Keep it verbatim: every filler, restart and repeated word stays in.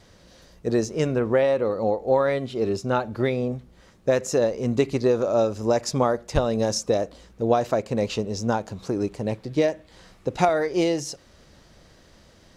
It is in the red or, or orange. It is not green. That's uh, indicative of Lexmark telling us that the Wi-Fi connection is not completely connected yet. The power is